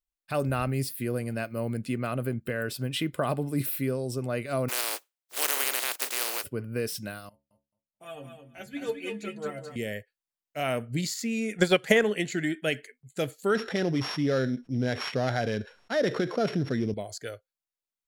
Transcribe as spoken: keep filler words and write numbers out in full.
how Nami's feeling in that moment, the amount of embarrassment she probably feels, and like, oh, no, what are we going to have to deal with with this now? Um, as we go into Baratie, uh, we see there's a panel introduced, like the first panel we see our next Straw Hatted. I had a quick question for you, Labasco.